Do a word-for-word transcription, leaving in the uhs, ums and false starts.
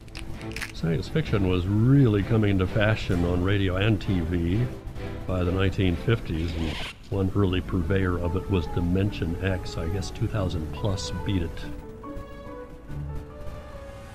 Science fiction was really coming into fashion on radio and T V by the nineteen fifties, and one early purveyor of it was Dimension X. I guess two thousand plus beat it.